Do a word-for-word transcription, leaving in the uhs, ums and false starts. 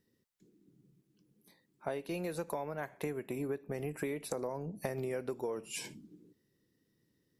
Hiking is a common activity with many trails along and near the gorge.